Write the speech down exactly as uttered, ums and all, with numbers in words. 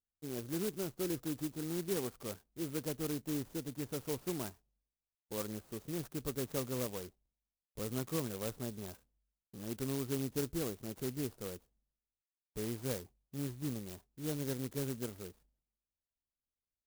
взглянуть на столь исключительную девушку, из-за которой ты все-таки сошел с ума. Орнис с усмешкой покачал головой. Познакомлю вас на днях. Нейтану уже не терпелось начать действовать. Поезжай, не жди меня, я наверняка задержусь.